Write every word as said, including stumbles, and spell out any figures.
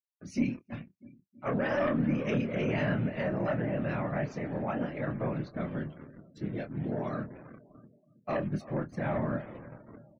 see, around the eight a m and eleven a m hour, I say, well, why not air bonus coverage to get more of the sports hour